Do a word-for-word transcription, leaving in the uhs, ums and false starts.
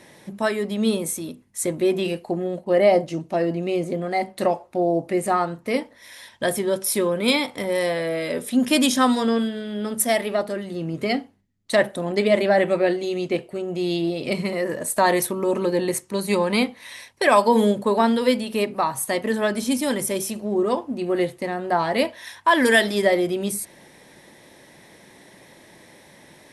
Un paio di mesi, se vedi che comunque reggi un paio di mesi e non è troppo pesante la situazione, eh, finché diciamo non, non sei arrivato al limite. Certo, non devi arrivare proprio al limite e quindi eh, stare sull'orlo dell'esplosione, però comunque quando vedi che basta, hai preso la decisione, sei sicuro di volertene andare, allora lì dai le dimissioni.